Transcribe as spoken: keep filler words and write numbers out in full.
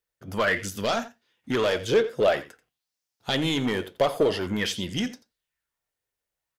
два икс два и LifeJack Lite. Они имеют похожий внешний вид,